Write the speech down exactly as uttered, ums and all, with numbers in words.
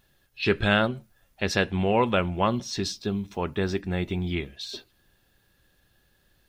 Japan has had more than one system for designating years.